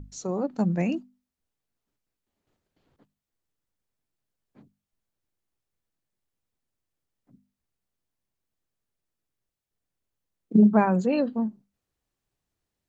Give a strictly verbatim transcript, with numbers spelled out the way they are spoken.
Sou também. Invasivo?